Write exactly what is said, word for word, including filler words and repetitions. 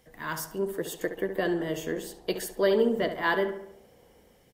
asking for stricter gun measures, explaining that added